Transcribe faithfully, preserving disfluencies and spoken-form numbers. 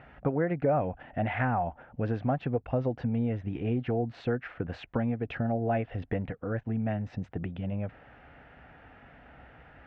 But where to go and how was as much of a puzzle to me as the age-old search for the spring of eternal life has been to earthly men since the beginning of